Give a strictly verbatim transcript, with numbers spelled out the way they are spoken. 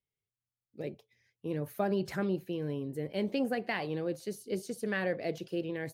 like, you know, funny tummy feelings and, and things like that. You know, it's just, it's just a matter of educating ourselves